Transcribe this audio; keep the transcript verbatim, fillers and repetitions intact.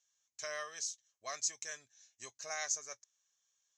terrorist. Once you can, you class as a